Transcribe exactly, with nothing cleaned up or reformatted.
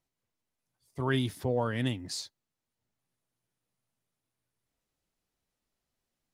three, four innings.